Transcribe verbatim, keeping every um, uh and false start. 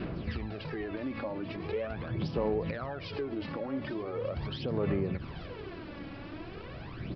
in the history of any college in Canada. So our students going to a, a facility and